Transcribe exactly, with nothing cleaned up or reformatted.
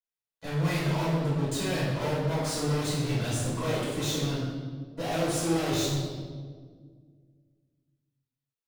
And when on the return old Mock saluted him as the great fisherman, the elves relation